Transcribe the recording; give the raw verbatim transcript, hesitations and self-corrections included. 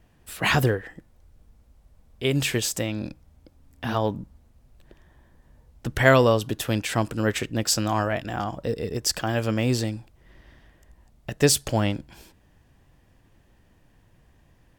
rather interesting how the parallels between Trump and Richard Nixon are right now. It, it's kind of amazing. At this point,